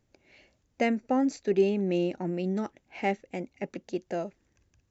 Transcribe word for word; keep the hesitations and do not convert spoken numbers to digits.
tampons today may or may not have an applicator